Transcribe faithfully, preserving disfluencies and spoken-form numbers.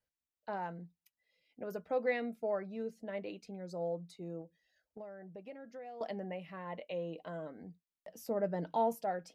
Um, and it was a program for youth nine to eighteen years old to learn beginner drill. And then they had a um, sort of an all-star